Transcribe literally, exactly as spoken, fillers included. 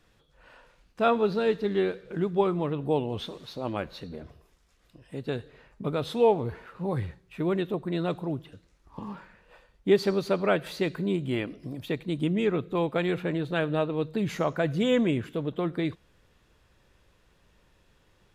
Там, вы знаете ли, любой может голову сломать себе. Эти богословы, ой, чего они только не накрутят. Если бы собрать все книги, все книги мира, то, конечно, я не знаю, надо вот тысячу академий, чтобы только их